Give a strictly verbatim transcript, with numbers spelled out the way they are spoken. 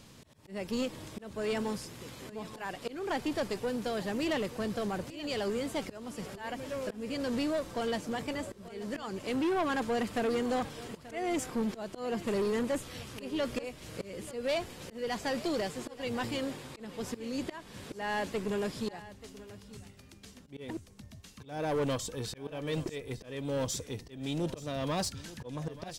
Desde aquí no podíamos mostrar. En un ratito te cuento, Yamila, les cuento Martín y a la audiencia que vamos a estar transmitiendo en vivo con las imágenes del dron. En vivo van a poder estar viendo ustedes junto a todos los televidentes qué es lo que eh, se ve desde las alturas. Es otra imagen que nos posibilita la tecnología. Bien. Clara, bueno, eh, seguramente estaremos este, minutos nada más con más detalles.